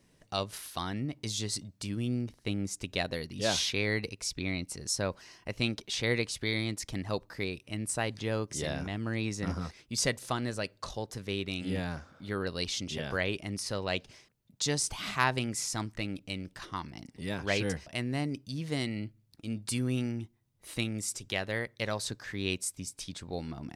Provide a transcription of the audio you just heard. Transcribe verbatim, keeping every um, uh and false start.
of fun is just doing things together, these yeah. shared experiences. So I think shared experience can help create inside jokes yeah. and memories. And uh-huh. you said fun is like cultivating yeah. your relationship, yeah. right? And so like just having something in common, yeah, right? Sure. And then even in doing things together, it also creates these teachable moments.